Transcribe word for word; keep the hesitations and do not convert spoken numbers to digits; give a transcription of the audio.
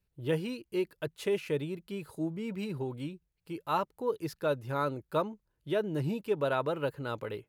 यही एक अच्छे शरीर की खू़बी भी होगी कि आपको इसका ध्यान कम या नहीं के बराबर रखना पड़े।